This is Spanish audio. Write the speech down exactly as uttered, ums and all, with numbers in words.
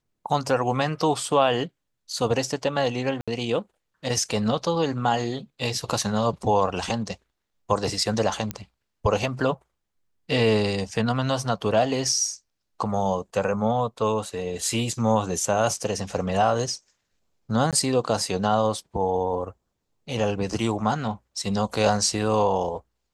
Contraargumento usual sobre este tema del libre albedrío es que no todo el mal es ocasionado por la gente, por decisión de la gente. Por ejemplo, eh, fenómenos naturales como terremotos, eh, sismos, desastres, enfermedades, no han sido ocasionados por el albedrío humano, sino que han sido